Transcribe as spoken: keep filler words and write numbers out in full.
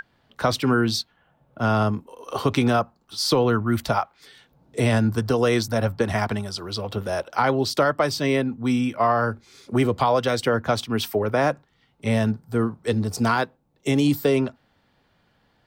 customers um, hooking up solar rooftop and the delays that have been happening as a result of that. I will start by saying we are, we've apologized to our customers for that. And the and it's not anything